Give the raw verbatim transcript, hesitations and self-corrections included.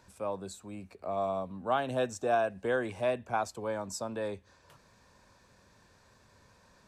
Fell this week. Um, Ryan Head's dad, Barry Head, passed away on Sunday.